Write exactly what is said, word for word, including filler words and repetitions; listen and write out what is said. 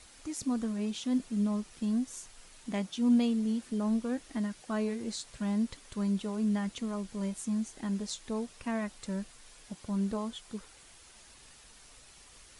This moderation in all things, that you may live longer and acquire strength to enjoy natural blessings and bestow character upon those to